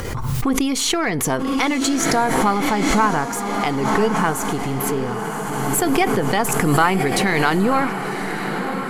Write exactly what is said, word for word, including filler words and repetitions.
with the assurance of Energy Star qualified products and the Good Housekeeping seal. So get the best combined return on your